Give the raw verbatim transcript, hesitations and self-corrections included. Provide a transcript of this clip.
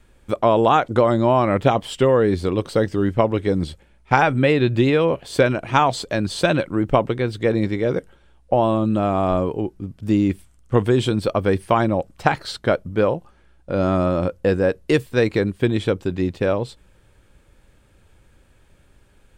A lot going on. Our top stories, it looks like the Republicans have made a deal. Senate, House and Senate Republicans getting together on uh, the provisions of a final tax cut bill uh, that if they can finish up the details,